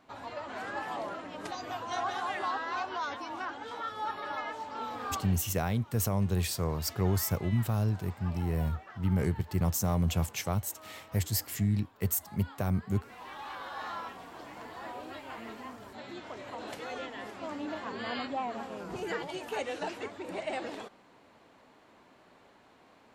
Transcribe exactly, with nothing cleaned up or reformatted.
Das ist das eine, das andere ist so das grosse Umfeld, irgendwie, wie man über die Nationalmannschaft schwätzt. Hast du das Gefühl, jetzt mit dem wirklich...